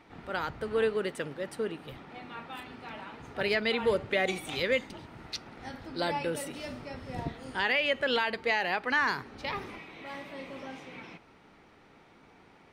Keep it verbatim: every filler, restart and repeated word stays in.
पर हाथ तो गोरे गोरे चमके छोरी के। पर यह मेरी बहुत प्यारी सी है बेटी, लाडो सी। अरे ये तो लाड प्यार है अपना।